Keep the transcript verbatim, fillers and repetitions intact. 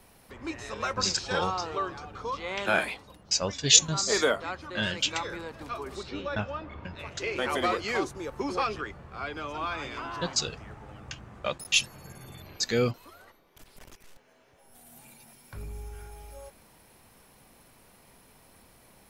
Meet celebrity chefs, learn to cook. Hi. Selfishness. Hey there. And oh. Hey, how about you? Who's hungry? I know I am. That's it. About the mission. Let's go.